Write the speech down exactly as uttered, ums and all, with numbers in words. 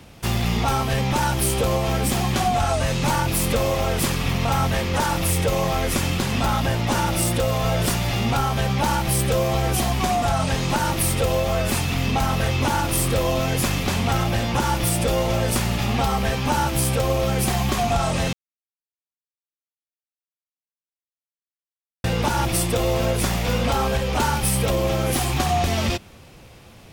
Mom and pop stores, mom and pop stores, mom and pop stores, mom and pop stores, mom and pop stores, mom and pop stores, mom and pop stores, mom and pop stores, mom and pop stores, mom and pop stores, mom and pop stores.